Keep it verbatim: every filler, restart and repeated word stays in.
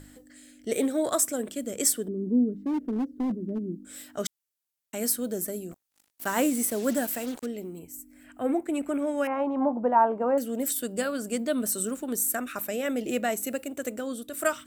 لان هو اصلا كده اسود من جوه، شايف الناس سودة زيه او حياة سودة زيه، فعايز يسودها في عين كل الناس. او ممكن يكون هو يعني مقبل على الجواز ونفسه يتجوز جدا بس ظروفه مش سامحه، فيعمل ايه بقى؟ يسيبك انت تتجوز وتفرح؟